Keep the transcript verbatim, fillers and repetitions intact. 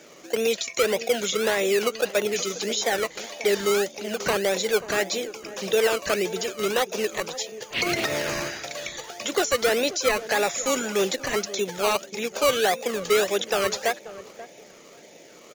kumiti tema kumbujima yelo kompani biji jimishana lelo kumukana jilo kaji ndola kame biji ni makumi abiji duko sa jamiti ya kalafulu ndika handiki bwa biko la kulube hojika ngajika